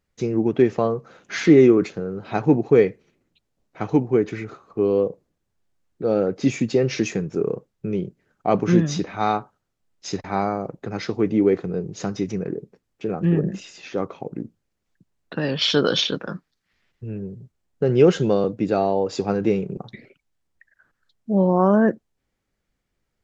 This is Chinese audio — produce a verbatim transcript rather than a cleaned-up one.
心，如果对方事业有成，还会不会还会不会就是和呃继续坚持选择你，而不是其嗯他其他跟他社会地位可能相接近的人，这两个问题嗯，其实要考虑。对，是的，是的。嗯，那你有什么比较喜欢的电影吗？我